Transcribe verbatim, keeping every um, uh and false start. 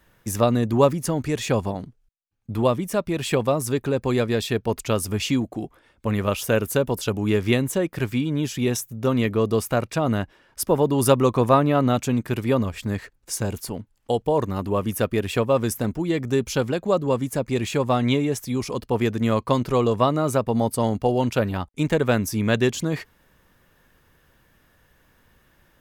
zwany dławicą piersiową. Dławica piersiowa zwykle pojawia się podczas wysiłku, ponieważ serce potrzebuje więcej krwi niż jest do niego dostarczane z powodu zablokowania naczyń krwionośnych w sercu. Oporna dławica piersiowa występuje, gdy przewlekła dławica piersiowa nie jest już odpowiednio kontrolowana za pomocą połączenia interwencji medycznych